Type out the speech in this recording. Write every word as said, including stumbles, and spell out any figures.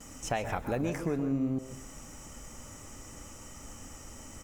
ใช่ครับแล้วนี่คุณ